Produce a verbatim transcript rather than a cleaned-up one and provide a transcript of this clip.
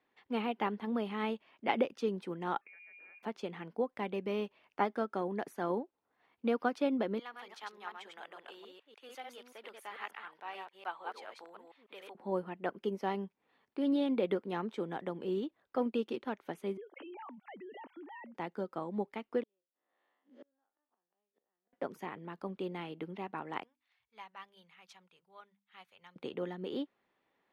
Ngày hai mươi tám tháng mười hai đã đệ trình chủ nợ Phát triển Hàn Quốc K D B tái cơ cấu nợ xấu. Nếu có trên bảy mươi lăm phần trăm nhóm chủ nợ đồng ý, thì doanh nghiệp sẽ được gia hạn khoản vay và hỗ trợ vốn để phục hồi hoạt động kinh doanh. Tuy nhiên, để được nhóm chủ nợ đồng ý, công ty kỹ thuật và xây dựng tái cơ cấu một cách quyết liệt. Bất động sản mà công ty này đứng ra bảo lãnh là ba nghìn hai trăm tỷ won, hai phẩy năm tỷ đô la Mỹ.